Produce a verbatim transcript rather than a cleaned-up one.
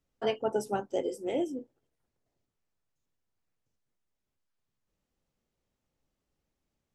Em quantas matérias mesmo?